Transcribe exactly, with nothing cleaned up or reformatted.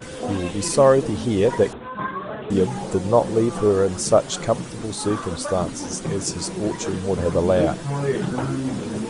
You will be sorry to hear that William did not leave her in such comfortable circumstances as his fortune would have allowed.